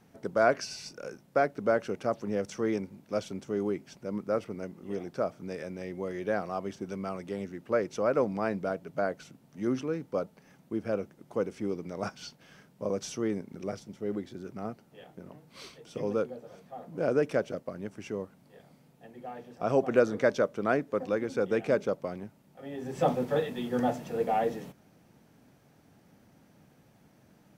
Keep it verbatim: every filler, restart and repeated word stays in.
The backs, uh, back to backs are tough when you have three in less than three weeks. Them, that's when they're really tough, and they and they wear you down. Obviously, the amount of games we played. So I don't mind back to backs usually, but we've had a, quite a few of them the last. Well, it's three in less than three weeks, is it not? Yeah. You know, it so that yeah, they catch up on you for sure. Yeah. And the guys just. I hope it doesn't catch up tonight, but like I said, yeah. they catch up on you. I mean, is it something for your message to the guys? Is